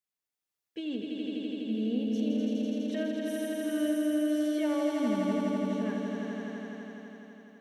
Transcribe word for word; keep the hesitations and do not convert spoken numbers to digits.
毕尼金真丝香泥扇